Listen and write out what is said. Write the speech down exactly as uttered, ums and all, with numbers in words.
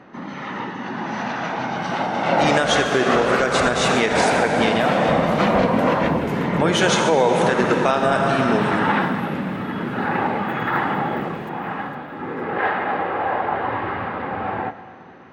i nasze bydło wydać na śmierć z pragnienia? Mojżesz wołał wtedy do Pana i mówił: